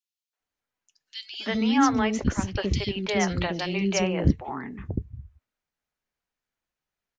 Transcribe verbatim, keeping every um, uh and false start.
The neon lights across the city dimmed as a new day is born.